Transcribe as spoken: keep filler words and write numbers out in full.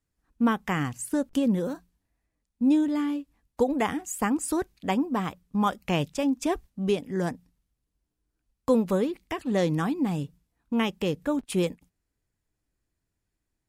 mà cả xưa kia nữa. Như Lai cũng đã sáng suốt đánh bại mọi kẻ tranh chấp biện luận. Cùng với các lời nói này, Ngài kể câu chuyện